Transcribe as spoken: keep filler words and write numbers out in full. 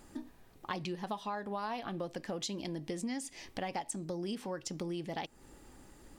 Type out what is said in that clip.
I do have a hard why on both the coaching and the business, but I got some belief work to believe that I